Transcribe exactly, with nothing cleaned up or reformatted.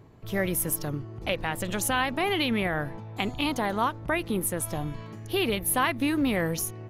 Security system, a passenger side vanity mirror, an anti-lock braking system, heated side view mirrors,